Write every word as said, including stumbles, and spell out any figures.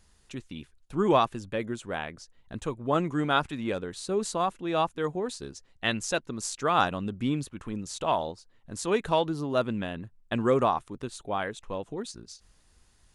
The thief threw off his beggar's rags and took one groom after the other so softly off their horses, and set them astride on the beams between the stalls, and so he called his eleven men, and rode off with the squire's twelve horses.